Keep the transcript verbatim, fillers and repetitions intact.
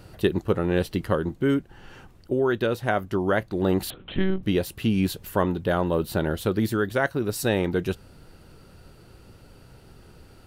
didn't put on an S D card and boot, or it does have direct links to B S Ps from the download center. So these are exactly the same. They're just